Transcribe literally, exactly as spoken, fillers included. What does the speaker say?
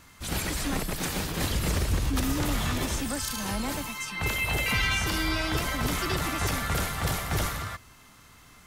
星はあなたたちを深淵へと導くでしょう。